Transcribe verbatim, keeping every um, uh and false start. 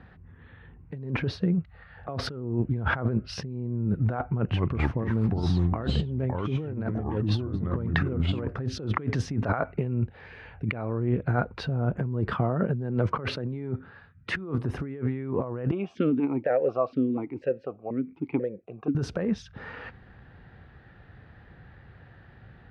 and interesting. Also, you know, haven't seen that much performance, performance art in Vancouver, art and that maybe I just wasn't going to the, the right place. So it was great to see that in the gallery at uh, Emily Carr. And then, of course, I knew two of the three of you already, so then, like, that was also like a sense of warmth coming into the space.